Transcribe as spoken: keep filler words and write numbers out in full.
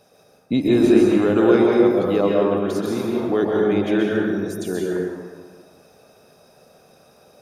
He is a graduate of Yale University, where he majored in history.